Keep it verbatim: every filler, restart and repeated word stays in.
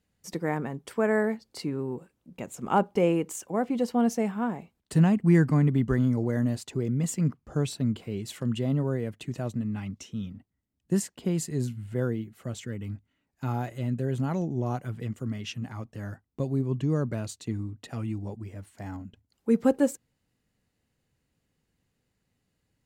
Instagram and Twitter to get some updates, or if you just want to say hi. Tonight, we are going to be bringing awareness to a missing person case from January of two thousand nineteen. This case is very frustrating, uh, and there is not a lot of information out there, but we will do our best to tell you what we have found. We put this